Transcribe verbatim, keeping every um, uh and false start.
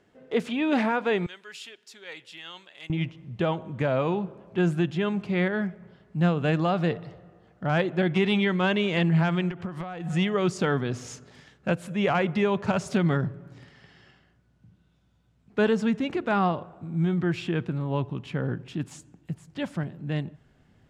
If you have a membership to a gym and you don't go, does the gym care? No, they love it, right? They're getting your money and having to provide zero service. That's the ideal customer. But as we think about membership in the local church, it's it's different than